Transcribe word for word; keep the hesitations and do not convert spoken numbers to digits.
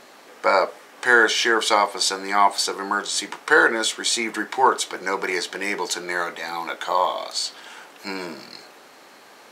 uh, Paris Sheriff's Office and the Office of Emergency Preparedness received reports, but nobody has been able to narrow down a cause. Hmm.